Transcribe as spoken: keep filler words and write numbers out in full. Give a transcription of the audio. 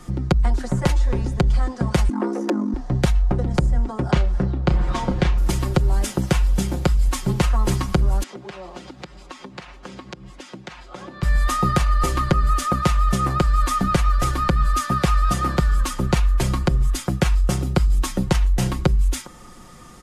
And for centuries, the candle has also been a symbol of hope and light and promise throughout the world.